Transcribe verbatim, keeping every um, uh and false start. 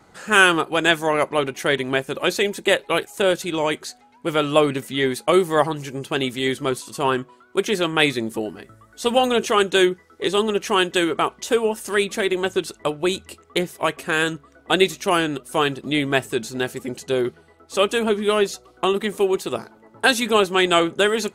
ham whenever I upload a trading method. I seem to get like thirty likes with a load of views, over one hundred twenty views most of the time, which is amazing for me. So what I'm going to try and do is I'm going to try and do about two or three trading methods a week if I can. I need to try and find new methods and everything to do. So I do hope you guys are looking forward to that. As you guys may know, there is a